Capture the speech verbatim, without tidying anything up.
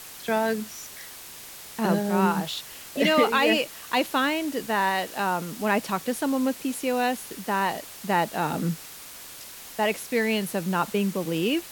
drugs. Oh Um, gosh. You know, yeah. I I find that um, when I talk to someone with P C O S, that that um, that experience of not being believed